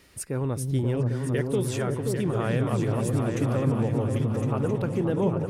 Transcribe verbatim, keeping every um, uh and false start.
nastínil, jak to s žákovským hájem a vyhlasným učitelem mohlo být, a nebo taky nemohlo.